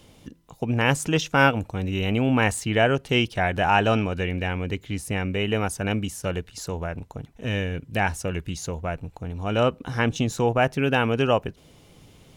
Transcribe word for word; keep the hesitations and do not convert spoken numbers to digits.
خب نسلش فرق میکنه دیگه، یعنی اون مسیره رو طی کرده. الان ما داریم در مورد کریستیان بیل مثلا بیست سال پیش صحبت میکنیم، ده سال پیش صحبت میکنیم. حالا همچین صحبتی رو در مورد رابط